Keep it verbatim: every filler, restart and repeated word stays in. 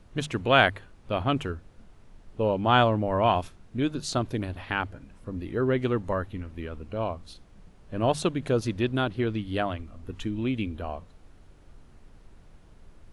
Mister Black, the hunter, though a mile or more off, knew that something had happened from the irregular barking of the other dogs, and also because he did not hear the yelling of the two leading dogs.